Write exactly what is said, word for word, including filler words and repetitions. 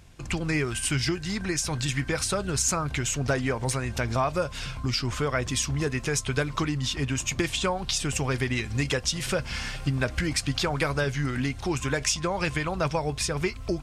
Tourné ce jeudi, blessant dix-huit personnes, cinq sont d'ailleurs dans un état grave. Le chauffeur a été soumis à des tests d'alcoolémie et de stupéfiants qui se sont révélés négatifs. Il n'a pu expliquer en garde à vue les causes de l'accident, révélant n'avoir observé aucun